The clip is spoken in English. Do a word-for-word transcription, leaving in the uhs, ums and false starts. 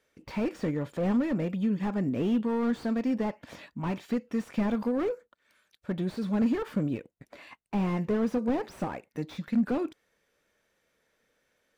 takes, or your family, or maybe you have a neighbor or somebody that might fit this category. Producers want to hear from you. And there is a website that you can go to.